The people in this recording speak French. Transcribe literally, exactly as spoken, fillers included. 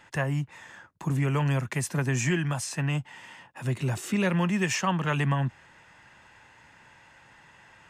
Taï pour violon et orchestre de Jules Massenet avec la Philharmonie de chambre allemande.